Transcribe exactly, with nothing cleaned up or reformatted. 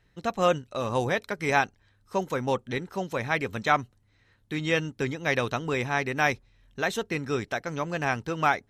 thấp hơn ở hầu hết các kỳ hạn không phẩy một đến không phẩy hai điểm phần trăm. Tuy nhiên, từ những ngày đầu tháng mười hai đến nay, lãi suất tiền gửi tại các nhóm ngân hàng thương mại